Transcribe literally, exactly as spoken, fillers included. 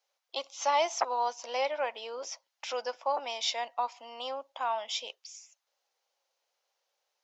Its size was later reduced through the formation of new townships.